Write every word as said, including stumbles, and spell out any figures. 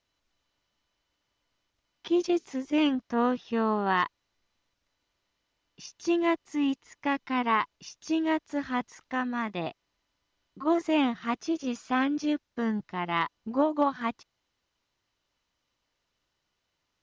期日前投票はしちがついつかからしちがつはつかまでごぜんはちじさんじゅっぷんからごごはち